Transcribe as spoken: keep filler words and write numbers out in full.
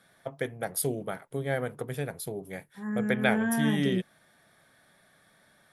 มันเป็นหนังซูมอะพูดง่ายๆมันก็ไม่ใช่หนังซูมไงอ่มันเป็นหนังาที่ ดี